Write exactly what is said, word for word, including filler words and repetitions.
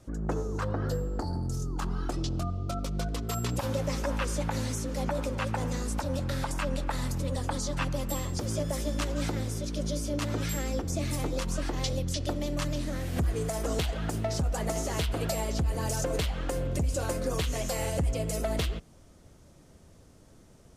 Сумками контейк банал, стринги а, стринги а, в стрингах наша копия-то. Джуси пахнет мани ха, сучки в джуси мани ха. Липси ха, липси ха, липси give me money ха. Мани на руле, шопа на сайт, перекачка на работе. Ты все огромное, дайте мне money.